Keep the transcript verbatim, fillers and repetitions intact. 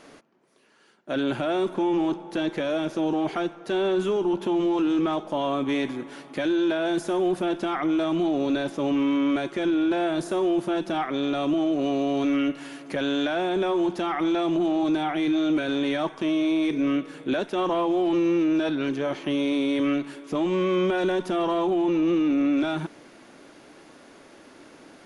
ألهاكم التكاثر حتى زرتم المقابر كلا سوف تعلمون ثم كلا سوف تعلمون كلا لو تعلمون علم اليقين لترون الجحيم ثم لترونها